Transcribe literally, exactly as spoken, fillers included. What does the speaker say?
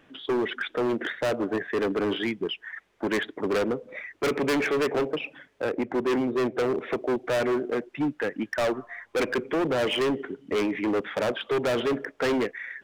pessoas que estão interessadas em ser abrangidas por este programa, para podermos fazer contas uh, e podermos então facultar uh, tinta e cal para que toda a gente em Vila de Frades, toda a gente que tenha